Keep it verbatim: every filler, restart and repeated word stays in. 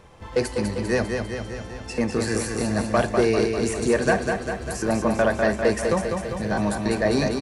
Texto en el video. Sí, entonces en la parte izquierda se va a encontrar acá el texto, le damos clic ahí